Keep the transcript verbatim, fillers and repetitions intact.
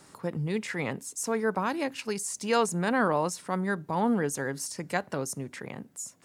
adequate nutrients. So your body actually steals minerals from your bone reserves to get those nutrients.